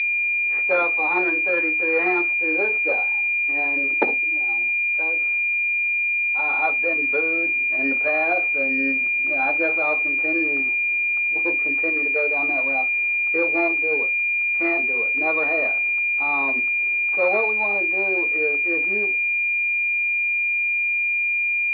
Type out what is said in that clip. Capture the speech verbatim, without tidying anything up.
stuff one hundred thirty-three amps to this guy. And, you know, that's, I, I've been booed in the past, and, you know, I guess I'll continue, will continue to go down that route. It won't do it. Can't do it. Never has. Um, so what we want to do is, if you